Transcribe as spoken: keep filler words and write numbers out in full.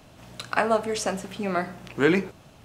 I love your sense of humor. Really?